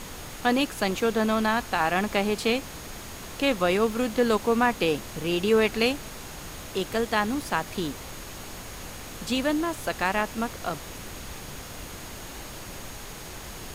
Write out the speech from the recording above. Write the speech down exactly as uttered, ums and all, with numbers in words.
અનેક સંશોધનોના તારણ કહે છે કે વયોવૃદ્ધ લોકો માટે રેડિયો એટલે એકલતાનું સાથી. જીવનમાં સકારાત્મક અભ